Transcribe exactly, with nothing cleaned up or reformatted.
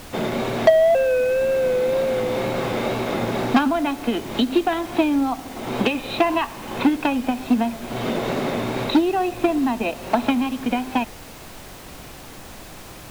まもなくいちばん線を列車が通過いたします。黄色い線までお下がりください。